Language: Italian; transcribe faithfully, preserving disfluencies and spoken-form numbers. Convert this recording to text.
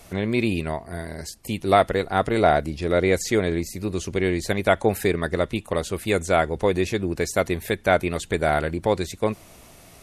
Nel mirino, eh, apre, apre l'Adige, la reazione dell'Istituto Superiore di Sanità conferma che la piccola Sofia Zago, poi deceduta, è stata infettata in ospedale. L'ipotesi con